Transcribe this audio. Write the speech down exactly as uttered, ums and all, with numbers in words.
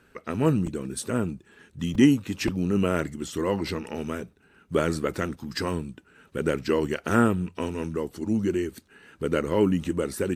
و امان می‌دانستند دیده‌ای که چگونه مرگ به سراغشان آمد و از وطن کوچاند و در جای امن آنان را فرو گرفت و در حالی که بر سر